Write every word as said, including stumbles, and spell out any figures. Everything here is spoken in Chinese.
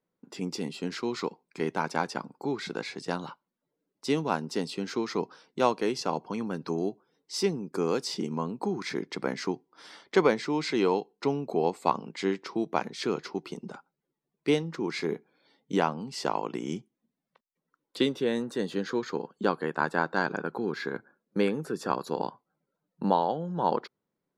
听建勋叔叔给大家讲故事的时间了。今晚建勋叔叔要给小朋友们读《性格启蒙故事》这本书。这本书是由中国纺织出版社出品的，编著是杨小黎。今天建勋叔叔要给大家带来的故事名字叫做毛毛虫。